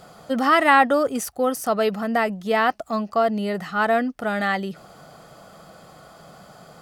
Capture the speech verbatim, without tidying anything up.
Alvarado score सबैभन्दा ज्ञात अङ्क निर्धारण प्रणाली हो।